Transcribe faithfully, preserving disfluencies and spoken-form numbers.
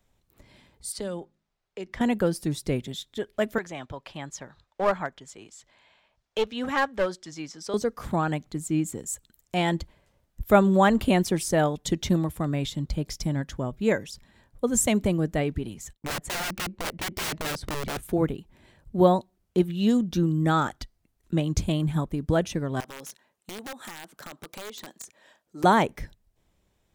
So it kind of goes through stages, like, for example, cancer or heart disease. If you have those diseases, those are chronic diseases. And from one cancer cell to tumor formation takes ten or twelve years. Well, the same thing with diabetes. Let's say you get, get diagnosed when you're forty. Well, if you do not maintain healthy blood sugar levels, you will have complications like